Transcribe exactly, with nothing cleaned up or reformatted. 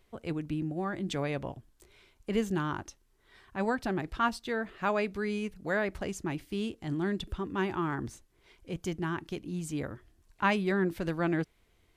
it would be more enjoyable. It is not. I worked on my posture, how I breathe, where I place my feet, and learned to pump my arms. It did not get easier. I yearn for the runners